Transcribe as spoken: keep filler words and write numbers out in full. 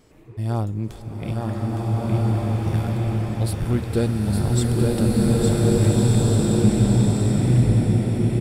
Ja, ja, ja, ausbrüten, ausbrüten, ausbrüten.